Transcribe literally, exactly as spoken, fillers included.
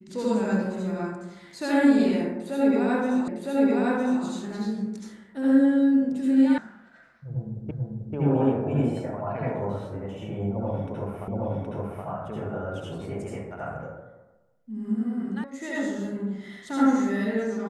做出来的东西吧，虽然也虽然比外边好，虽然比外边好吃，但是嗯，就是那样。嗯，因为我也不会想花太多时间去弄一顿饭，弄一顿饭就可能煮些简单的。嗯，那确实是你上学的时候。